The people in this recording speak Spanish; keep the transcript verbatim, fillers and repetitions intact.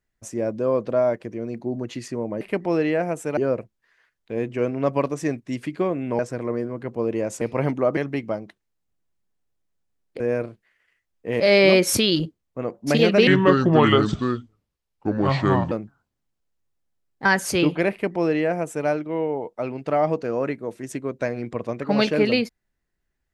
capacidad de otra que tiene un I Q muchísimo mayor que podrías hacer mayor. Entonces, yo en un aporte científico no voy a hacer lo mismo que podría hacer. Por ejemplo, a mí el Big Bang. Hacer, eh, Eh, ¿no? sí, Bueno, sí, el imagínate el Big. Big Bang. Clima como las... inteligente como Ajá. Sheldon. Ah, ¿Tú sí, crees que podrías hacer algo, algún trabajo teórico, físico tan importante como como el que él Sheldon? hizo.